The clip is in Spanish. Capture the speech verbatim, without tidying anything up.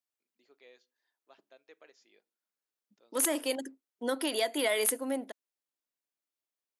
dijo que es bastante parecido. Entonces, vos sabés que no, no quería tirar ese comentario.